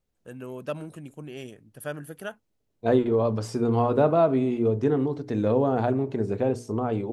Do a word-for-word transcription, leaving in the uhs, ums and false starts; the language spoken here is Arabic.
انه ده ممكن يكون ايه، انت فاهم الفكره؟ ايوه، بس ده ما هو ده بقى بيودينا لنقطه اللي هو هل ممكن الذكاء الاصطناعي